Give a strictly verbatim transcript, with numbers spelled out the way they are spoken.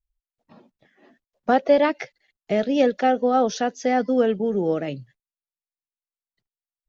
Baterak herri elkargoa osatzea du helburu orain.